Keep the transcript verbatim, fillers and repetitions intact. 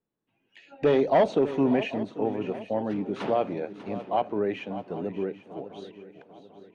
They also flew missions over the former Yugoslavia in Operation Deliberate Force.